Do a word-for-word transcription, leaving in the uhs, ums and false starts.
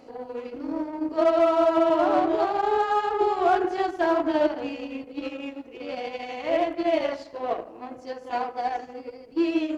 Onde saudade de um treguesco, onde saudade de